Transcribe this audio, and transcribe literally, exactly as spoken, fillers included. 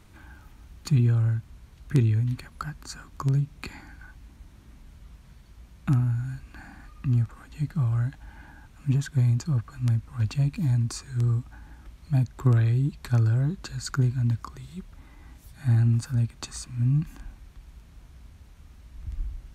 to your video in CapCut. So click on new project, or I'm just going to open my project, and to make gray color, just click on the clip and select adjustment.